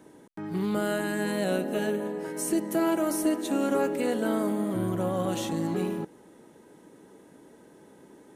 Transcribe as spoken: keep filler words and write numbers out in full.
मैं अगर सितारों से चुरा के लाऊं रोशनी,